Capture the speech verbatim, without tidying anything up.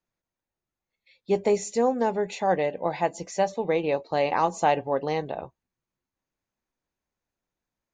Yet they still never charted or had successful radio play outside of Orlando.